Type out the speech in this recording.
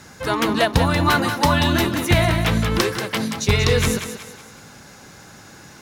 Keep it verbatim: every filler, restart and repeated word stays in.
Там для пойманных вольных где выход через